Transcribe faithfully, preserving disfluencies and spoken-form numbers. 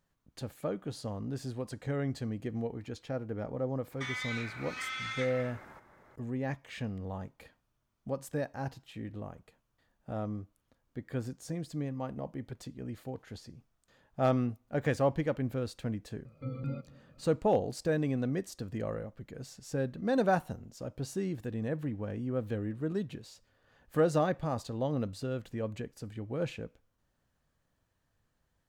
to focus on, this is what's occurring to me given what we've just chatted about, what I want to focus on is what's their reaction like? What's their attitude like? Um, because it seems to me it might not be particularly fortressy. Um, okay, so I'll pick up in verse twenty-two. So Paul, standing in the midst of the Areopagus, said, Men of Athens, I perceive that in every way you are very religious. For as I passed along and observed the objects of your worship,